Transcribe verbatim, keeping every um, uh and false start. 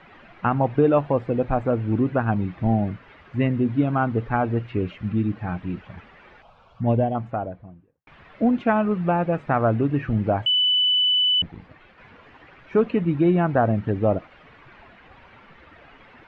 اما بلافاصله پس از ورود به همیلتون زندگی من به طرز چشمگیری تغییر کرد. مادرم سرطان گرفت. اون چند روز بعد از تولد شانزده شوک دیگه ای هم در انتظارم.